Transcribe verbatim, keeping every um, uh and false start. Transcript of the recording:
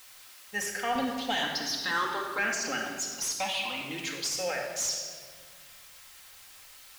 This common plant is found on grasslands, especially neutral soils.